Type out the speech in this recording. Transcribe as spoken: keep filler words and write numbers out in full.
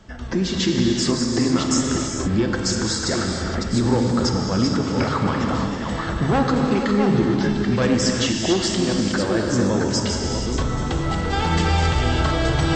тысяча девятьсот тринадцатый. Век спустя. Европа космополитов Рахманинов. Волков рекомендует. Борис Чайковский, Николай Заболоцкий.